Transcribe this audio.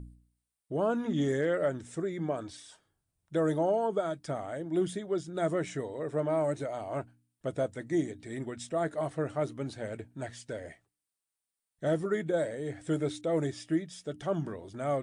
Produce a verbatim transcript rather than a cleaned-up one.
One year and three months. During all that time Lucy was never sure, from hour to hour, but that the guillotine would strike off her husband's head next day. Every day through the stony streets the tumbrils now